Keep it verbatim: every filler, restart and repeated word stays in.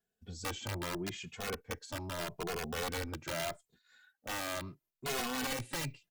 position where we should try to pick someone up a little later in the draft. Um, you know, and I think